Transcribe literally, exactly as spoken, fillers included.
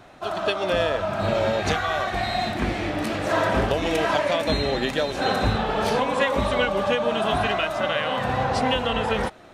그렇기 때문에 어, 제가 너무너무 감사하다고 얘기하고 싶어요. 평생 우승을 못 해보는 선수들이 많잖아요. 십 년 넘는 선수.